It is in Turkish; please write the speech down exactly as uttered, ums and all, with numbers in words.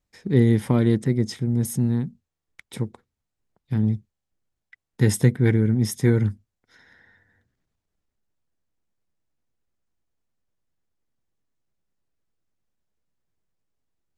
e, faaliyete geçirilmesini çok yani destek veriyorum, istiyorum.